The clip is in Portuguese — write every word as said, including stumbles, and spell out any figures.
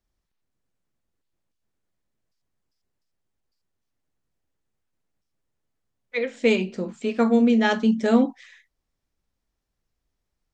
Perfeito. Fica combinado, então.